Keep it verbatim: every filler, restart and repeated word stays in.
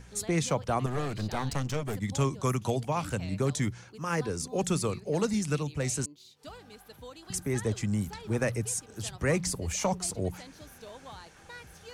Spare Shop down the road in downtown Joburg. You to, go to Goldwagen, you go to Midas, AutoZone, all of these little places, spares that you need, whether it's brakes or shocks or